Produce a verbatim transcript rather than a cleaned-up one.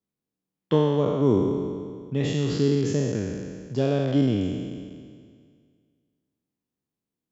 Tongwatu National Sailing Center, Jalan Gili.